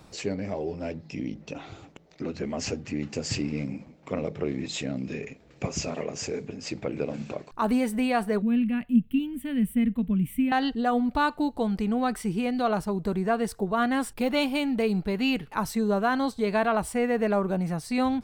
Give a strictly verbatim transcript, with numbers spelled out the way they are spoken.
a una actividad. Los demás activistas siguen con la prohibición de pasar a la sede principal de la UNPACU. A diez días de huelga y quince de cerco policial, la UNPACU continúa exigiendo a las autoridades cubanas que dejen de impedir a ciudadanos llegar a la sede de la organización